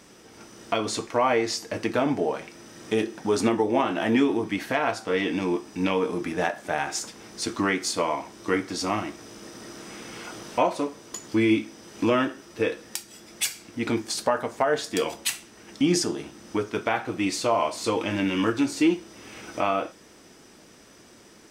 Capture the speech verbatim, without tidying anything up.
I was surprised at the Gun Boy. It was number one. I knew it would be fast, but I didn't know, know it would be that fast. It's a great saw, great design. Also, we learned that you can spark up fire steel easily with the back of these saws. So in an emergency, uh,